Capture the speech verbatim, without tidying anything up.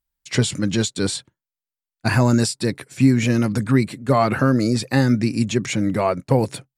Trismegistus, a Hellenistic fusion of the Greek god Hermes and the Egyptian god Thoth.